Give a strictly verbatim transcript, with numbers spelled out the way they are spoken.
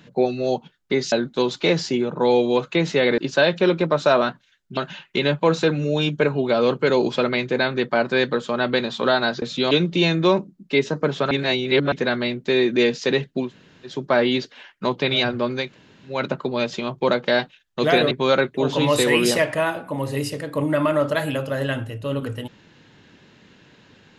como que saltos, que si robos, que si agresiones. ¿Y sabes qué es lo que pasaba? No, y no es por ser muy perjugador, pero usualmente eran de parte de personas venezolanas. Yo entiendo que esas personas vienen ahí literalmente de, de ser expulsadas de su país, no tenían dónde muertas, como decimos por acá, no tenían Claro, tipo de o recursos y como se se dice volvían. acá, como se dice acá, con una mano atrás y la otra adelante, todo lo que tenía.